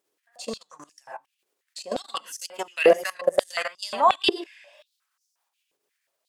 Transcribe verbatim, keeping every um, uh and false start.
чиновник своим порядком задние ноги